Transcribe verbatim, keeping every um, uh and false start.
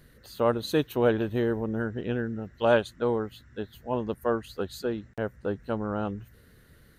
sort of situated here when they're entering the glass doors. It's one of the first they see after they come around